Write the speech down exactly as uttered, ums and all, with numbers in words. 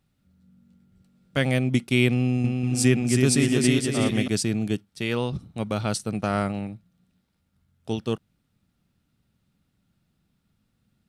pengen bikin zine gitu zine sih, gitu jadi, jadi uh, magazine kecil ngebahas tentang kultur